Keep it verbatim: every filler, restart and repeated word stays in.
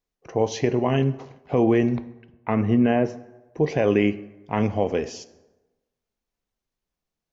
Rhoshirwaun, Hywyn, Anhunedd, Pwllheli, Anghofus.